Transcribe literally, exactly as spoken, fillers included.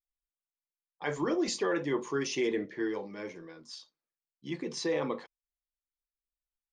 I've really started to appreciate imperial measurements. You could say I'm a